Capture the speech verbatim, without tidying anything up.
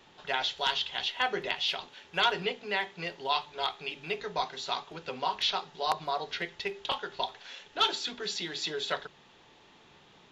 dash flash cash haberdash shop. Not a knick-knack knit lock knock need knickerbocker sock with the mock shop blob model trick tick tocker clock. Not a super seer seer sucker.